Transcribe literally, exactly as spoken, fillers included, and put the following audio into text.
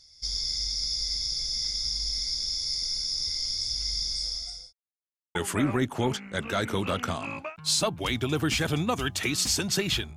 A free rate quote at geico dot com. Subway delivers yet another taste sensation.